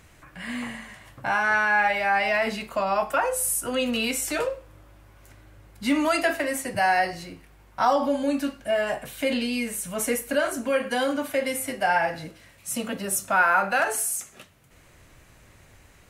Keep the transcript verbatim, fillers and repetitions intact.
Ai, ai, ai, de copas, um início de muita felicidade, algo muito é, feliz, vocês transbordando felicidade. Cinco de espadas,